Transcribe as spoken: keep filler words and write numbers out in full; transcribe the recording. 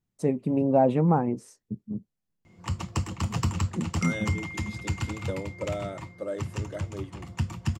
sei o que me engaja mais. Ai, amigo, a gente tem que ir então pra, pra esse lugar mesmo.